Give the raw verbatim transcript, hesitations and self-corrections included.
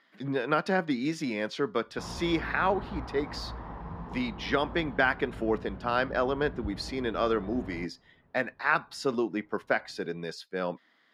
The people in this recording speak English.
N not to have the easy answer, but to see how he takes the jumping back and forth in time element that we've seen in other movies and absolutely perfects it in this film.